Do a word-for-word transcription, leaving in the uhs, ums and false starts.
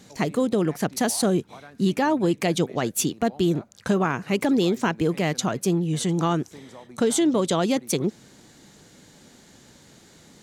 提高到六十七歲，而家會繼續維持不變。佢話喺今年發表嘅財政預算案，佢宣布咗一整